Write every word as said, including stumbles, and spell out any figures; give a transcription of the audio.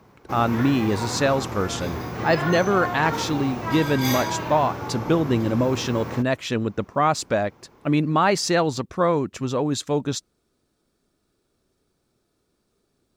on me as a salesperson. I've never actually given much thought to building an emotional connection with the prospect. I mean, my sales approach was always focused